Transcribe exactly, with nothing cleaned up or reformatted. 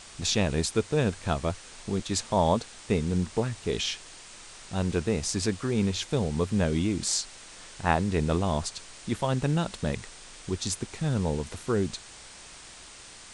The shell is the third cover, which is hard, thin and blackish. Under this is a greenish film of no use. And in the last, you find the nutmeg, which is the kernel of the fruit.